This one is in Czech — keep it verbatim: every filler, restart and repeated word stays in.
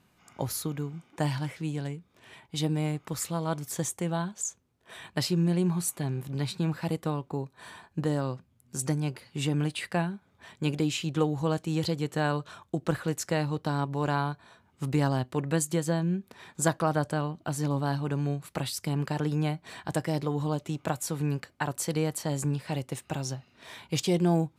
osudu téhle chvíli, že mi poslala do cesty vás. Naším milým hostem v dnešním Charitolku byl Zdeněk Žemlička, někdejší dlouholetý ředitel uprchlického tábora v Bělé pod Bezdězem, zakladatel azylového domu v pražském Karlíně a také dlouholetý pracovník arcidiecézní charity v Praze. Ještě jednou